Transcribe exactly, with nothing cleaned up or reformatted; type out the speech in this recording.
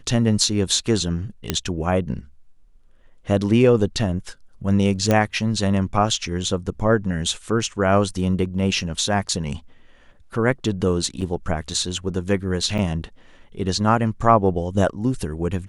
tendency of schism is to widen. Had Leo the Tenth, when the exactions and impostures of the Pardoners first roused the indignation of Saxony, corrected those evil practices with a vigorous hand, it is not improbable that Luther would have